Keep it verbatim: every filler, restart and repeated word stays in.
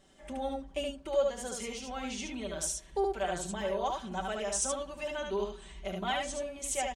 atuam em todas as regiões de Minas. O prazo maior na avaliação do governador é mais uma iniciativa